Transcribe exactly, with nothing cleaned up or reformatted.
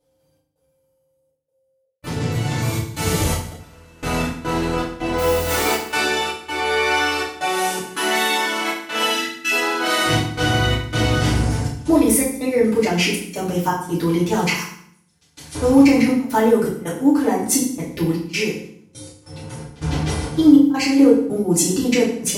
莫里森担任部长时将被发起独立调查。俄乌战争爆发六个月的乌克兰纪念独立日。印尼发生六点五级地震，